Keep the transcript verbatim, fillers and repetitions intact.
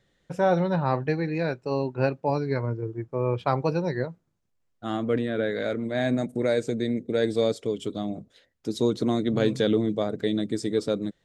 वैसे आज मैंने हाफ डे भी लिया है तो घर पहुंच गया मैं जल्दी, तो शाम को चले क्या? हाँ बढ़िया रहेगा यार। मैं ना पूरा ऐसे दिन पूरा एग्जॉस्ट हो चुका हूँ, तो सोच रहा हूँ कि भाई हम्म। चलूँ ही बाहर कहीं ना किसी के साथ में।